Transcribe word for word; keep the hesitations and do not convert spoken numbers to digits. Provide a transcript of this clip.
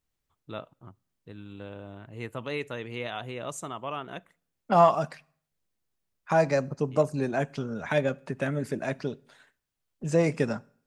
لا. ال... هي طب ايه، طيب هي هي اصلا عبارة عن اكل؟ اه اكل. حاجة إيه؟ بتضاف للاكل، حاجة بتتعمل في الاكل زي كده.